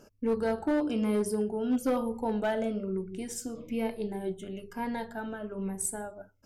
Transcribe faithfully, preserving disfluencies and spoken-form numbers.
Lugha kuu inayozungumzwa huko Mbale ni Lugisu, pia inayojulikana kama Lumasaba.